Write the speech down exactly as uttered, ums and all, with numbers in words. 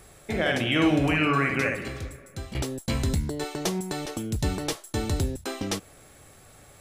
And you will regret it.